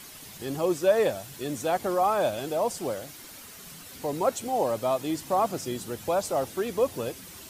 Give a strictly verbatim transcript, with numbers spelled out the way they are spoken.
in Hosea, in Zechariah, and elsewhere. For much more about these prophecies, request our free booklet,